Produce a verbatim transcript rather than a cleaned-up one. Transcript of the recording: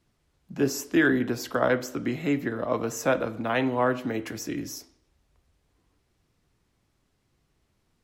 This theory describes the behavior of a set of nine large matrices.